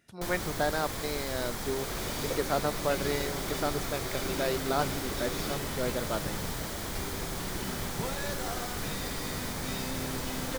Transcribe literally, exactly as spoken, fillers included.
Moment होता है ना अपने जो जिनके साथ हम पढ़ रहे हैं उनके साथ स्पेंड करने का एक लास्ट दिन होता है जिसमें हम एंजॉय कर पाते हैं।